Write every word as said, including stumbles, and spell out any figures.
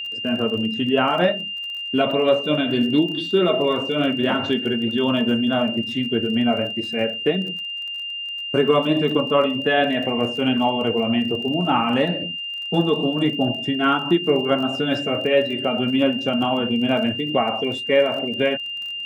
assistenza domiciliare, l'approvazione del D U P S, l'approvazione del bilancio di previsione duemilaventicinque duemilaventisette, regolamento dei controlli interni e approvazione del nuovo regolamento comunale, fondo comuni confinanti, programmazione strategica duemiladiciannove duemilaventiquattro, scheda progetto